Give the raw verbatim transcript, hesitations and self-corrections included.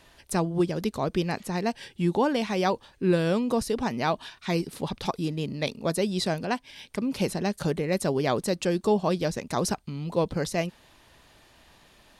就會有啲改變啦。就係咧，如果你係有兩個小朋友係符合托兒年齡或者以上嘅咧，咁其實咧佢哋咧就會有即係最高可以有成九十五個 percent。